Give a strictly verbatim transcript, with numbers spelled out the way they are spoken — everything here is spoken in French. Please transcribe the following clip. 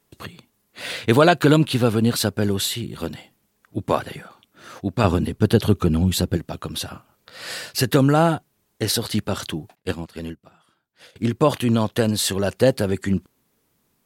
Et voilà que l'homme qui va venir s'appelle aussi René. Ou pas d'ailleurs. Ou pas René. Peut-être que non, il s'appelle pas comme ça. Cet homme-là est sorti partout et rentré nulle part. Il porte une antenne sur la tête avec une